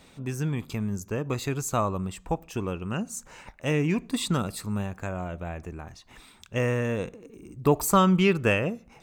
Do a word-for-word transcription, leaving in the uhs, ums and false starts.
Bizim ülkemizde başarı sağlamış popçularımız e, yurt dışına açılmaya karar verdiler. E, doksan birde